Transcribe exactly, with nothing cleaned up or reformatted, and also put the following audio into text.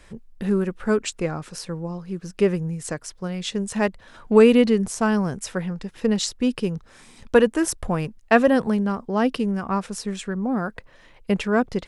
who had approached the officer while he was giving these explanations, had waited in silence for him to finish speaking, but at this point, evidently not liking the officer's remark, interrupted